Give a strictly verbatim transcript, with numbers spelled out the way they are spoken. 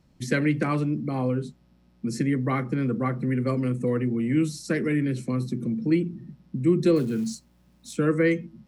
seventy thousand dollars. The City of Brockton and the Brockton Redevelopment Authority will use site readiness funds to complete due diligence, survey,